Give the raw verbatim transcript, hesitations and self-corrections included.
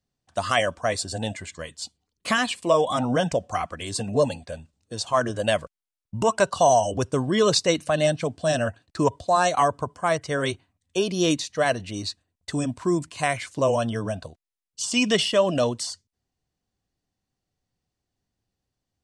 the higher prices and interest rates. Cash flow on rental properties in Wilmington is harder than ever. Book a call with the Real Estate Financial Planner to apply our proprietary eighty-eight strategies to improve cash flow on your rental. See the show notes